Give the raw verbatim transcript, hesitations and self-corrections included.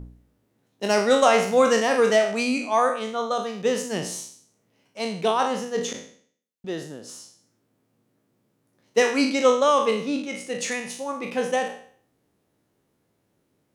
And I realize more than ever that we are in the loving business. And God is in the transforming business. That we get to love and He gets to transform, because that